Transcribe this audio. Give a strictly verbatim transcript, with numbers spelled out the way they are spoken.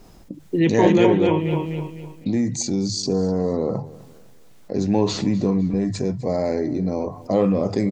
Is it Yeah, I get it. Though. problem? Leeds is uh is mostly dominated by, you know, I don't know. I think